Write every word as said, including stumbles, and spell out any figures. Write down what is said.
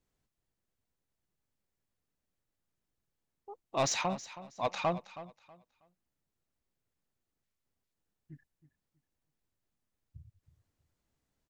اصحى. اضحى.